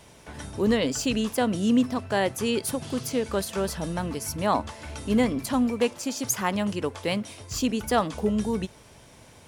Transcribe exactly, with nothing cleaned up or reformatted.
오늘 십이 점 이 미터까지 솟구칠 것으로 전망됐으며 이는 천구백칠십사 년 기록된 십이 점 공구 미터